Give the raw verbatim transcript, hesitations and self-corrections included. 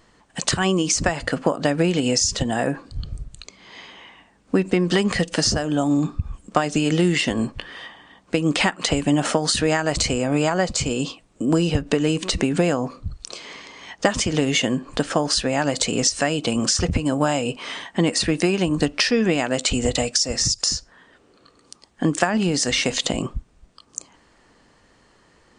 a tiny speck of what there really is to know. We've been blinkered for so long by the illusion, being captive in a false reality, a reality we have believed to be real. That illusion, the false reality, is fading, slipping away, and it's revealing the true reality that exists. And values are shifting.